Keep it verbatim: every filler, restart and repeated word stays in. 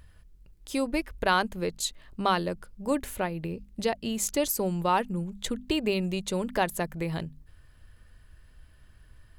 Quebec ਪ੍ਰਾਂਤ ਵਿੱਚ, ਮਾਲਕ ਗੁੱਡ ਫ੍ਰਾਈਡੇ ਜਾਂ ਈਸਟਰ ਸੋਮਵਾਰ ਨੂੰ ਛੁੱਟੀ ਦੇਣ ਦੀ ਚੋਣ ਕਰ ਸਕਦੇ ਹਨ।